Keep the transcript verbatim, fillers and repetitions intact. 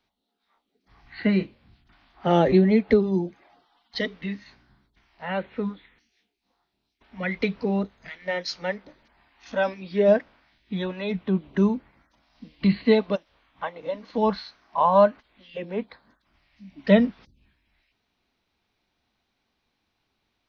See, uh, you need to check this ASUS multi-core enhancement. From here you need to do disable and enforce all limit, then